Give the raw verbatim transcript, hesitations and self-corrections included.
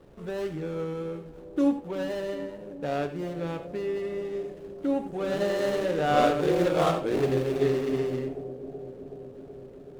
Tú puedas déraper, tú puedas déraper.